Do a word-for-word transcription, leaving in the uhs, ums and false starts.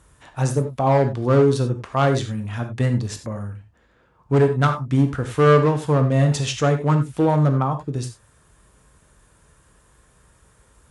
as the foul blows of the prize ring have been disbarred. Would it not be preferable for a man to strike one full on the mouth with his